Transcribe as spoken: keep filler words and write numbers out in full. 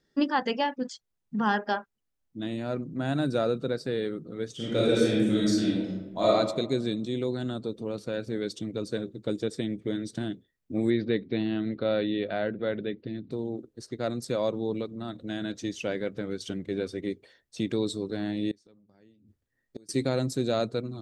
नहीं खाते क्या कुछ बाहर का? नहीं यार, मैं ना ज़्यादातर ऐसे वेस्टर्न कल्चर से इन्फ्लुएंस नहीं हूँ। और आजकल के जिंजी लोग हैं ना, तो थोड़ा सा ऐसे वेस्टर्न कल्चर कल्चर से इन्फ्लुएंस्ड हैं। मूवीज़ देखते हैं, उनका ये एड वैड देखते हैं, तो इसके कारण से और वो लोग ना नया नया चीज़ ट्राई करते हैं वेस्टर्न के, जैसे कि चीटोस हो गए हैं ये सब भाई। तो इसी कारण से ज़्यादातर ना